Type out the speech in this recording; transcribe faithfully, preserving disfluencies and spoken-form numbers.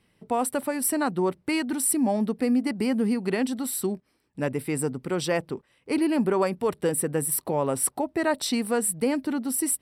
A proposta foi o senador Pedro Simon, do P M D B do Rio Grande do Sul. Na defesa do projeto, ele lembrou a importância das escolas cooperativas dentro do sistema